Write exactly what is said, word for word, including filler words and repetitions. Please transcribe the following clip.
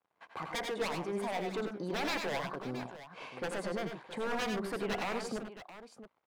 바깥쪽에 앉은 사람이 좀 일어나줘야 하거든요. 그래서 저는 조용한 목소리로 어르신을